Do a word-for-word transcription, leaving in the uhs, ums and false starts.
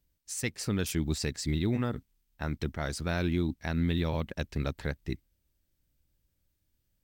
sexhundratjugosex miljoner. Enterprise value en miljard etthundratrettio.